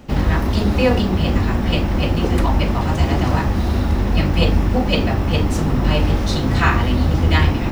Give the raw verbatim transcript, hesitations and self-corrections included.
กินเปรี้ยวกินเผ็ดนะคะเผ็ดเผ็ดนี่คือของเผ็ดพอเข้าใจแล้วแต่ว่าอย่างเผ็ดพวกเผ็ดแบบเผ็ดสมุนไพรเผ็ดขิงข่าอะไรอย่างนี้คือได้ไหมคะ